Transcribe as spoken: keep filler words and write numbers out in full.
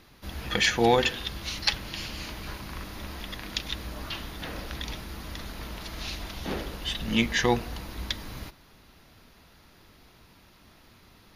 push forward. Neutral.